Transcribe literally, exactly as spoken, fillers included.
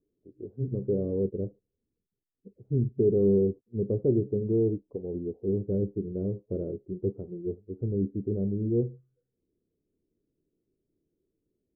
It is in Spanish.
no quedaba otra. Pero me pasa que tengo como videojuegos ya designados para distintos amigos. Entonces me visita un amigo.